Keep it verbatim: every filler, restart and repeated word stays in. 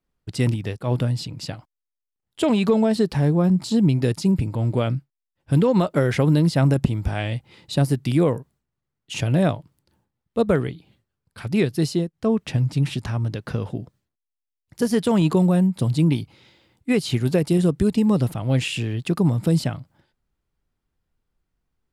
建立的高端形象。众颐公关是台湾知名的精品公关，很多我们耳熟能详的品牌，像是 Dior、Chanel、Burberry、卡地尔，这些都曾经是他们的客户。这次众颐公关总经理岳启如在接受 Beauty Mode 的访问时，就跟我们分享